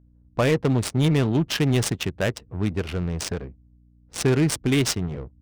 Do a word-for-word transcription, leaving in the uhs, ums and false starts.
Поэтому с ними лучше не сочетать выдержанные сыры. Сыры с плесенью.